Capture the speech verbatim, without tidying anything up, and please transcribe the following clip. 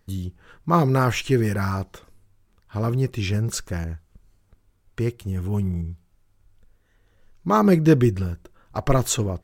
Mám návštěvy rád, hlavně ty ženské. Pěkně voní. Máme kde bydlet a pracovat